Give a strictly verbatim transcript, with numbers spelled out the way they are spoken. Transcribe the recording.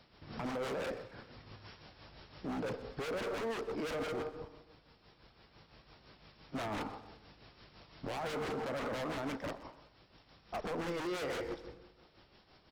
அதனால இந்த பிறப்பு இறப்பு நாம் வாழ்வு பிறக்கிறோம்னு நினைக்கிறோம். உண்மையிலேயே